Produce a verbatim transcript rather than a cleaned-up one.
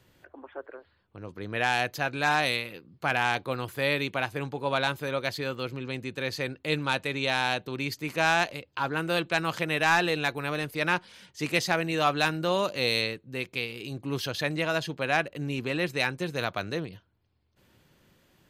con vosotros. Bueno, primera charla eh, para conocer y para hacer un poco balance de lo que ha sido dos mil veintitrés en, en materia turística. Eh, hablando del plano general, en la Comunidad Valenciana sí que se ha venido hablando eh, de que incluso se han llegado a superar niveles de antes de la pandemia.